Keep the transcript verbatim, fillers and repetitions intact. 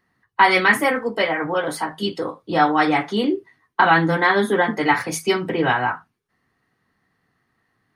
además de recuperar vuelos a Quito y a Guayaquil abandonados durante la gestión privada.